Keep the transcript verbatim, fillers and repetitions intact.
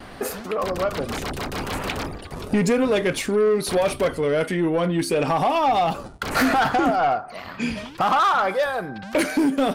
Where are all the weapons? You did it like a true swashbuckler. After you won, you said, "Ha ha! Ha ha! Ha ha! Again!"